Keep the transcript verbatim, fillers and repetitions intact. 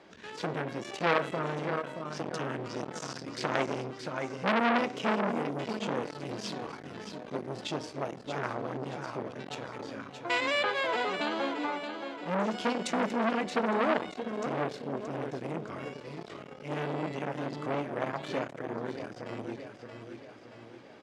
Sometimes it's terrifying, terrifying. Sometimes it's exciting, exciting. When it came, it was just inspiring. It was just like, wow, I never thought I'd check it out. And we came two or three nights in a row to hear school at the Vanguard. And we'd have these great raps afterwards.